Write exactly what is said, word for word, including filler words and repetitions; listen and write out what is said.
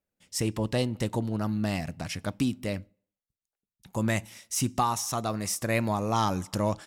sei potente come una merda, cioè capite come si passa da un estremo all'altro?